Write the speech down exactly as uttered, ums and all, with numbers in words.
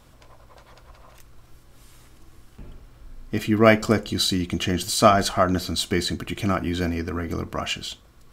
If you right click, you'll see you can change the size, hardness, and spacing, but you cannot use any of the regular brushes.